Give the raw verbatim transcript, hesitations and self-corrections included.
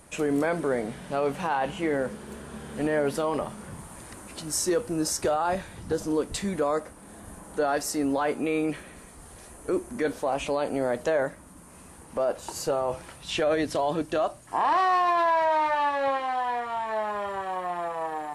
Remembering that we've had here in Arizona. You can see up in the sky, it doesn't look too dark, that I've seen lightning. Oop, good flash of lightning right there. But so show you it's all hooked up.